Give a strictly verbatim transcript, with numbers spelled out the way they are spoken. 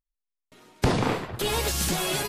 Give a shit.